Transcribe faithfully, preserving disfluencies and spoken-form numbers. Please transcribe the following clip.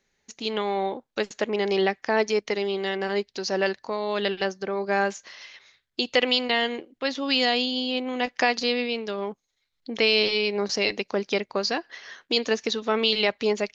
destino, pues terminan en la calle, terminan adictos al alcohol, a las drogas y terminan pues su vida ahí en una calle viviendo de, no sé, de cualquier cosa, mientras que su familia piensa